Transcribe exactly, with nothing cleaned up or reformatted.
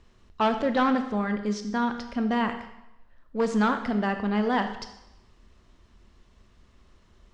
Arthur Donnithorne is not come back. Was not come back when I left.